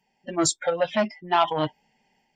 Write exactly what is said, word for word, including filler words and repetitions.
the most prolific novelist